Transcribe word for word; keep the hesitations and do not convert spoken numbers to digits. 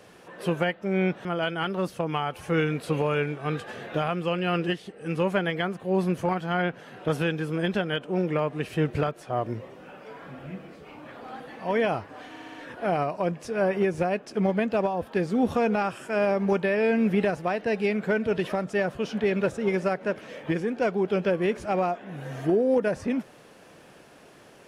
zu wecken, mal ein anderes Format füllen zu wollen. Und da haben Sonja und ich insofern den ganz großen Vorteil, dass wir in diesem Internet unglaublich viel Platz haben. Oh ja. Ja, und äh, ihr seid im Moment aber auf der Suche nach äh, Modellen, wie das weitergehen könnte. Und ich fand es sehr erfrischend eben, dass ihr gesagt habt, wir sind da gut unterwegs, aber wo das hin